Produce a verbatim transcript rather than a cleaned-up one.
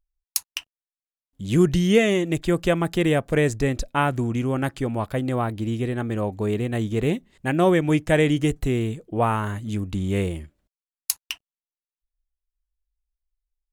U D A nĩkĩo kĩama kĩrĩa president athurirwo nakĩo mwaka-inĩ wa ngiri igĩrĩ na mĩrongo ĩrĩ na igĩrĩ na nowe mũikarĩri gĩtĩ wa U D A.